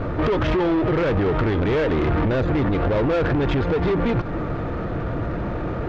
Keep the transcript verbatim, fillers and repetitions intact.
Ток-шоу «Радио Крым Реалии» на средних волнах на частоте пятьсот.